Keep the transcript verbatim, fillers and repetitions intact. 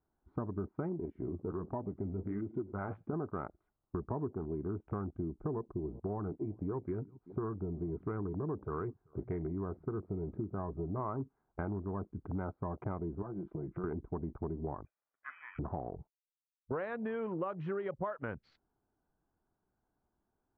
some of the same issues that Republicans have used to bash Democrats. Republican leaders turned to Philip, who was born in Ethiopia, served in the Israeli military, became a U S citizen in two thousand nine, and was elected to Nassau County's legislature in twenty twenty-one. Hall. Brand new luxury apartments.